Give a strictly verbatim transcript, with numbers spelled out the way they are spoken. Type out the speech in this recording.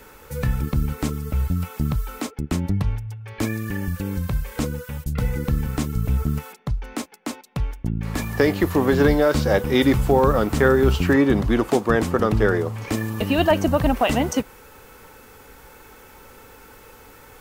Thank you for visiting us at eighty-four Ontario Street in beautiful Brantford, Ontario. If you would like to book an appointment to